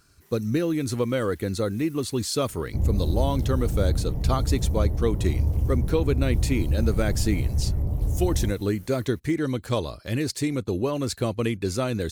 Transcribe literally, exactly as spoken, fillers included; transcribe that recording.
But millions of Americans are needlessly suffering from the long-term effects of toxic spike protein from COVID nineteen and the vaccines. Fortunately, Doctor Peter McCullough and his team at the Wellness Company designed their